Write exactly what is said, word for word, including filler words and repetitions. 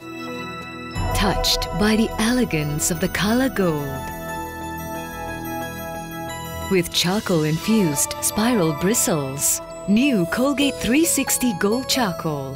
touched by the elegance of the color gold. With charcoal-infused spiral bristles, new Colgate three sixty Gold Charcoal.